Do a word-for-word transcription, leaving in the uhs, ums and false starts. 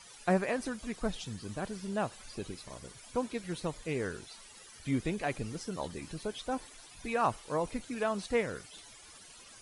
I have answered three questions, and that is enough, said his father. Don't give yourself airs. Do you think I can listen all day to such stuff? Be off, or I'll kick you downstairs.